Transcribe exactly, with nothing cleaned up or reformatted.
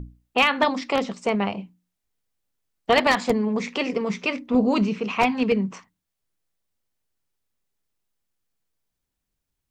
هي عندها مشكلة شخصية معايا، غالبا عشان مشكلة مشكلة وجودي في الحياة اني بنت.